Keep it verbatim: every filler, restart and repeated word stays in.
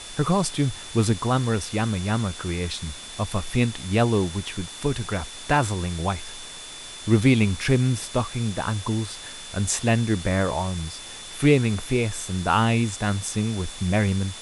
Her costume was a glamorous Yama Yama creation of a faint yellow which would photograph dazzling white, revealing trim stockinged ankles and slender bare arms, framing face and eyes dancing with merriment